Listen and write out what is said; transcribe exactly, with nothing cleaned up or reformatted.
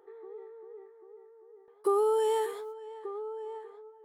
Ooh, yeah.